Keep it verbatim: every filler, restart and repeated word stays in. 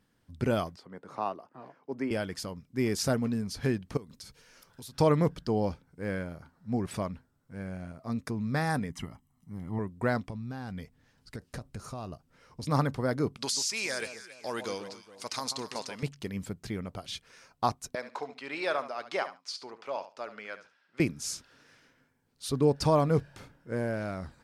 bröd som heter challah. Ja. Och det är liksom, det är ceremonins höjdpunkt. Och så tar de upp då eh, morfan, eh, Uncle Manny tror jag, eh, och Grandpa Manny ska katta challah. Och så när han är på väg upp, då ser Ari Gold, för att han står och pratar i micken inför trehundra pers, att en konkurrerande agent står och pratar med Vince. Så då tar han upp eh,